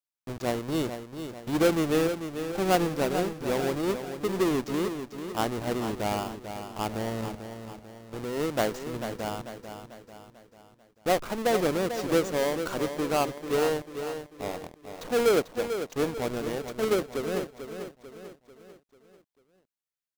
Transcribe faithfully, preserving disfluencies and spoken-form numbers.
자이니 이런 일을 행하는 자는 영원히 흔들리지 아니하리이다. 아멘. 오늘의 말씀입니다. 약 한 달 전에 집에서 가족들과 함께 어, 철로 역정, 존 버년의 철로 역정을